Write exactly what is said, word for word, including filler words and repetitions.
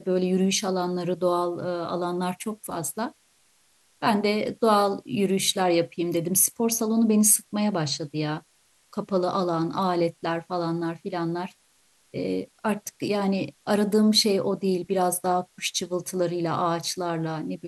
böyle yürüyüş alanları, doğal e, alanlar çok fazla. Ben de doğal yürüyüşler yapayım dedim. Spor salonu beni sıkmaya başladı ya. Kapalı alan, aletler falanlar filanlar. E, artık yani aradığım şey o değil. Biraz daha kuş cıvıltılarıyla, ağaçlarla, ne